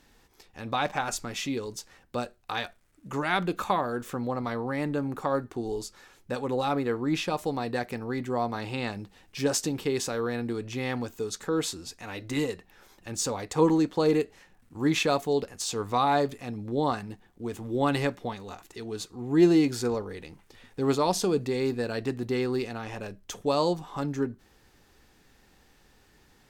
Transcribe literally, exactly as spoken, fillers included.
and bypassed my shields, but I grabbed a card from one of my random card pools that would allow me to reshuffle my deck and redraw my hand just in case I ran into a jam with those curses, and I did. And so I totally played it, reshuffled, and survived and won with one hit point left. It was really exhilarating. There was also a day that I did the daily and I had a twelve hundred